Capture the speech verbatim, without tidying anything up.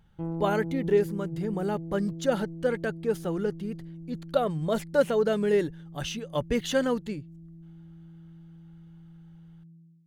Party ड्रेसमध्ये मला पंच्याहत्तर टक्के सवलतीत इतका मस्त सौदा मिळेल अशी अपेक्षा नव्हती.